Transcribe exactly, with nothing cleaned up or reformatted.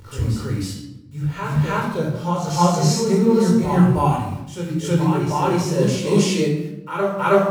to increase, you have, have to cause a, cause a stimulus in your body so that your body, body says, oh shit, I don't, I don't